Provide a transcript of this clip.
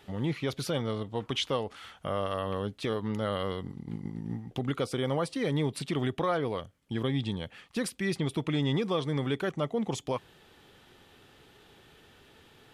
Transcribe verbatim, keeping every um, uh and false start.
У них, я специально почитал э, те э, публикации РИА Новостей, они вот цитировали правила Евровидения. Текст песни, выступления не должны навлекать на конкурс плохого.